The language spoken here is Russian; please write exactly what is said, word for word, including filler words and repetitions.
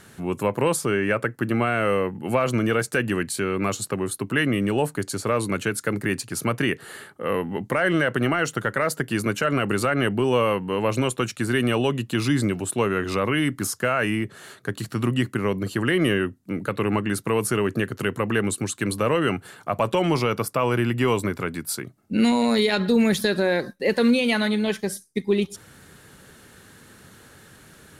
Вот вопросы. Я так понимаю, важно не растягивать наше с тобой вступление, неловкость, и сразу начать с конкретики. Смотри, правильно я понимаю, что как раз-таки изначальное обрезание было важно с точки зрения логики жизни в условиях жары, песка и каких-то других природных явлений, которые могли спровоцировать некоторые проблемы с мужским здоровьем, а потом уже это стало религиозной традицией? Ну, я думаю, что это, это мнение, оно немножко спекулятивное.